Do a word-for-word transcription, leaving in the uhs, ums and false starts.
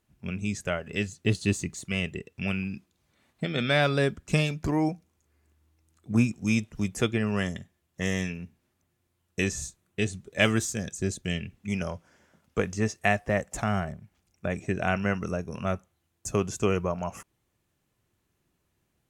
when he started. It's it's just expanded. When him and Madlib came through, we we we took it and ran, and it's it's ever since it's been, you know. But just at that time, like his, I remember like when I told the story about my